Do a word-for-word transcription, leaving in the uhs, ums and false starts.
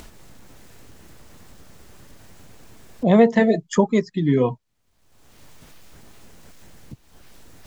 Evet, evet, çok etkiliyor.